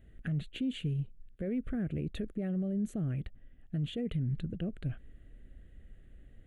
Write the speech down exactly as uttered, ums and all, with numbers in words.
and Chi-Chi very proudly took the animal inside and showed him to the doctor.